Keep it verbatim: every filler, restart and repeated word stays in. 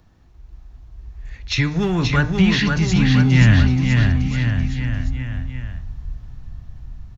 Чего вы Чего подпишетесь на меня? меня?